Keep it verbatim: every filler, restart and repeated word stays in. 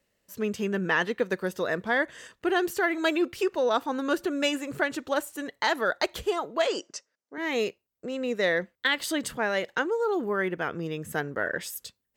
maintain the magic of the Crystal Empire, but I'm starting my new pupil off on the most amazing friendship lesson ever. I can't wait. Right. Me neither. Actually, Twilight, I'm a little worried about meeting Sunburst.